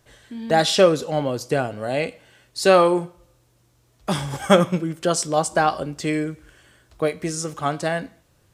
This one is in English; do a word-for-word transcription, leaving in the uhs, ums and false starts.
Mm. That show's almost done, right? So we've just lost out on two great pieces of content.